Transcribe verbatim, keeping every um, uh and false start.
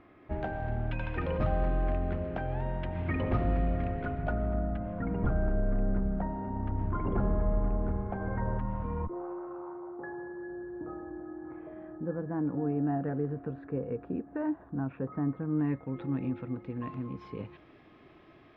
Dobar dan u ime realizatorske ekipe naše centralne kulturno-informativne emisije.